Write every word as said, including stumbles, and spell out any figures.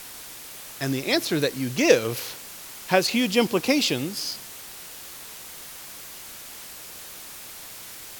And the answer that you give has huge implications